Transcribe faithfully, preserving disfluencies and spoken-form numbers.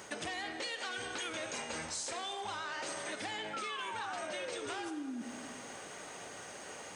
You can't get under it. So wise, you can't get around it. You must.